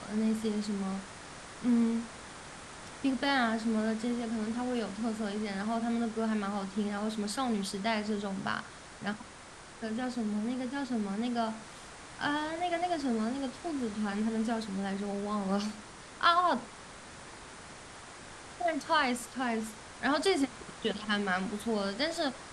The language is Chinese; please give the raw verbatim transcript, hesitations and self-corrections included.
那些什么，嗯 ，Big Bang 啊什么的这些，可能它会有特色一点，然后他们的歌还蛮好听，然后什么少女时代这种吧，然后呃叫什么那个叫什么那个啊那个那个什么那个兔子团，他们叫什么来着？我忘了。啊哦，但是 Twice Twice，然后这些觉得还蛮不错的，但是